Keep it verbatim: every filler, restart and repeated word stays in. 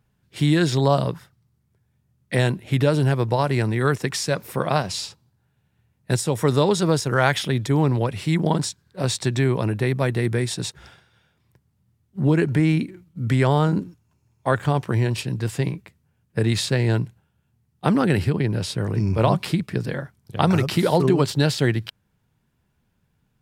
He is love, and he doesn't have a body on the earth except for us. And so for those of us that are actually doing what he wants us to do on a day-by-day basis, would it be beyond our comprehension to think that he's saying, I'm not going to heal you necessarily, mm-hmm. but I'll keep you there. Yeah, I'm going to keep, I'll do what's necessary to keep